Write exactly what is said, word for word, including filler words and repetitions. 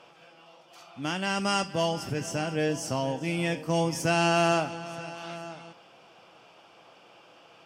منم عباس پسر ساقی کوثر،